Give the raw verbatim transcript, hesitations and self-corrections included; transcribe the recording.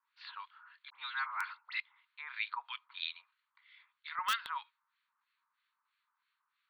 il mio narrante Enrico Bottini. Il romanzo